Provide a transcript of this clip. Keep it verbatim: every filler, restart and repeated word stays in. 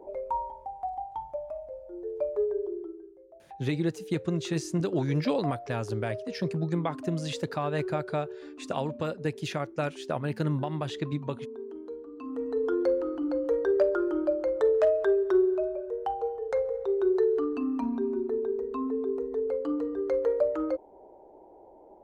Regülatif yapının içerisinde oyuncu olmak lazım belki de. Çünkü bugün baktığımızda işte K V K K, işte Avrupa'daki şartlar, işte Amerika'nın bambaşka bir bakış.